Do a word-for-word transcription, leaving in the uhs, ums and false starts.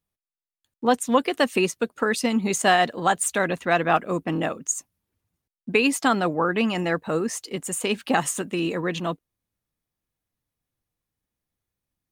Let's look at the Facebook person who said, let's start a thread about open notes. Based on the wording in their post, it's a safe guess that the original